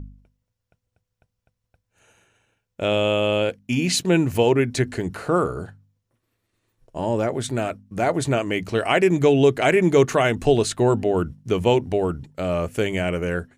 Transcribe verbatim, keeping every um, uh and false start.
Uh, Eastman voted to concur. Oh, that was not that was not made clear. I didn't go look. I didn't go try and pull a scoreboard, the vote board uh, thing out of there.